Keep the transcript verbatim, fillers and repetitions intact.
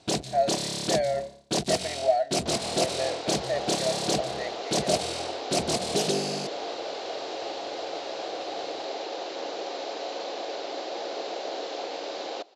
has served everyone for the succession of the kingdom.